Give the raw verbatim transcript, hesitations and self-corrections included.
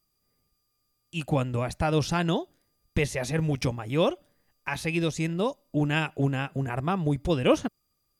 Y cuando ha estado sano, pese a ser mucho mayor, ha seguido siendo una, una, un arma muy poderosa.